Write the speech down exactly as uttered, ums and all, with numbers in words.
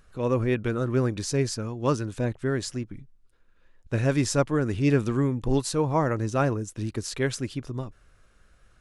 although he had been unwilling to say so, was in fact very sleepy. The heavy supper and the heat of the room pulled so hard on his eyelids that he could scarcely keep them up.